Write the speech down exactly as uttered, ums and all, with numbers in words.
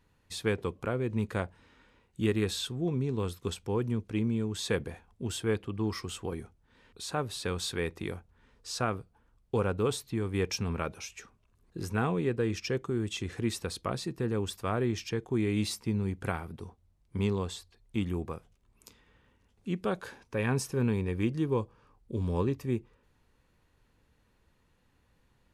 svetog pravednika, jer je svu milost Gospodnju primio u sebe, u svetu dušu svoju. Sav se osvetio, sav oradostio vječnom radošću. Znao je da iščekujući Hrista Spasitelja u stvari iščekuje istinu i pravdu, milost i ljubav. Ipak, tajanstveno i nevidljivo, u molitvi